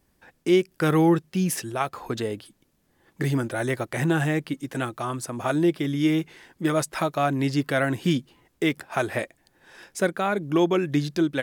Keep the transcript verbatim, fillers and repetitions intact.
एक करोड़ तीस लाख हो जाएगी। गृह मंत्रालय का कहना है कि इतना काम संभालने के लिए व्यवस्था का निजीकरण ही एक हल है। सरकार ग्लोबल डिजिटल